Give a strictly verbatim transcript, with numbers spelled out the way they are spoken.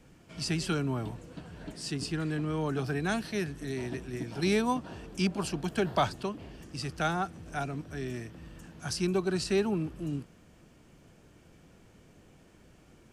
Y se hizo de nuevo. Se hicieron de nuevo los drenajes, el, el, el riego y por supuesto el pasto. Y se está eh, haciendo crecer un, un